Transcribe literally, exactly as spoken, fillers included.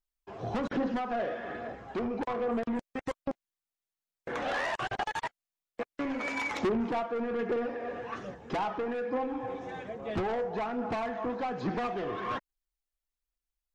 खुशकिस्मत है तुमको अगर मैं तुम क्या पहने बेटे, क्या पहने तुम? तो जान पाल्टू का जिपा पहने।